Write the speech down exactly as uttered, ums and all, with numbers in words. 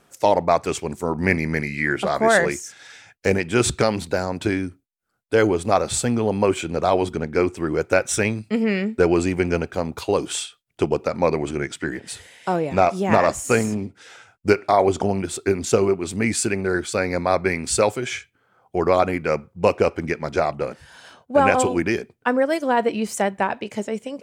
thought about this one for many, many years, of obviously. Course. And it just comes down to there was not a single emotion that I was going to go through at that scene mm-hmm. that was even going to come close to what that mother was going to experience. Oh, yeah. Not, yes. not a thing that I was going to. And so it was me sitting there saying, am I being selfish or do I need to buck up and get my job done? Well, and that's what we did. I'm really glad that you said that because I think